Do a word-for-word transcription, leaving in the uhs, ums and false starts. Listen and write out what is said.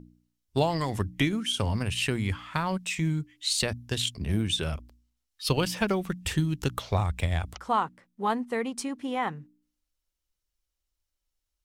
Long overdue, so I'm going to show you how to set the snooze up. So let's head over to the clock app. Clock, one thirty-two p m